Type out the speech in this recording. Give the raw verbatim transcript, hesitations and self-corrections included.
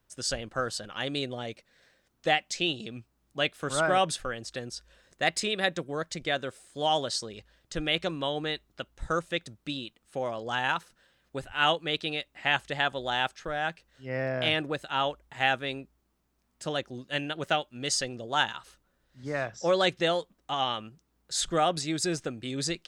it's the same person. I mean, like, that team, like for right. Scrubs, for instance, that team had to work together flawlessly to make a moment the perfect beat for a laugh without making it have to have a laugh track. Yeah. And without having to, like, and without missing the laugh. Yes. Or, like, they'll, um, Scrubs uses the music